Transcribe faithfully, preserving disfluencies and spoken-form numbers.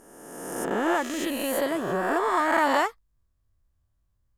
Admission fees எல்லாம் எவ்வளவு வாங்குறாங்க?